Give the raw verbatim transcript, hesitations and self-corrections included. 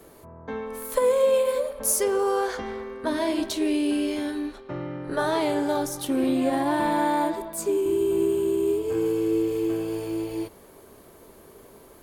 Fade into my dream, my lost reality.